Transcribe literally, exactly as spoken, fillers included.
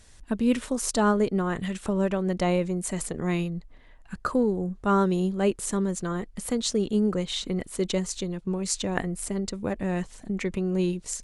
A beautiful starlit night had followed on the day of incessant rain. A cool, balmy, late summer's night, essentially English in its suggestion of moisture and scent of wet earth and dripping leaves.